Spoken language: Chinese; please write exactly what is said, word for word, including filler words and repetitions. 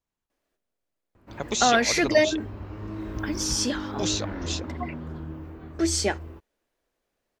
还不小呃，是跟这个东西，很小，不小不小。不小。